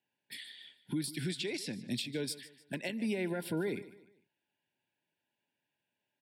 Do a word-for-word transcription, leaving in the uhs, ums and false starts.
Who's, who's Jason? And she goes, an N B A referee.